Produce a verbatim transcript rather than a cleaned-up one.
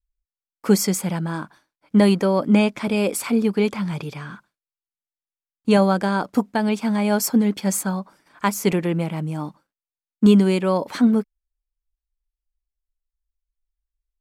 구스 사람아, 너희도 내 칼에 살육을 당하리라. 여호와가 북방을 향하여 손을 펴서 아수르를 멸하며 니느웨로 황무